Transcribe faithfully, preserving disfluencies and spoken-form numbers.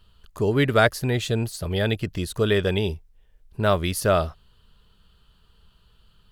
Covid vaccination సమయానికి తీస్కోలేదని నా visa